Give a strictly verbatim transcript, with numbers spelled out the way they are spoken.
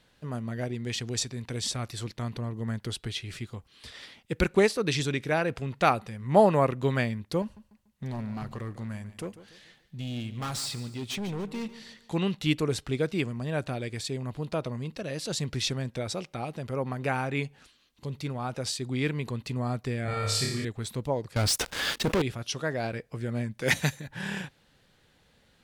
ma magari invece voi siete interessati soltanto a un argomento specifico. E per questo ho deciso di creare puntate mono argomento, non macro argomento, di massimo dieci minuti con un titolo esplicativo, in maniera tale che se una puntata non vi interessa semplicemente la saltate, però magari continuate a seguirmi, continuate a seguire questo podcast. Se poi vi faccio cagare, ovviamente